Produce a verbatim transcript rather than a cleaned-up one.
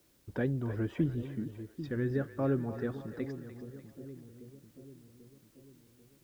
La montagne dont je suis issu, ses réserves parlementaires sont externes.